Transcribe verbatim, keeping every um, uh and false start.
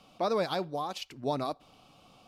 By the way, I watched One Up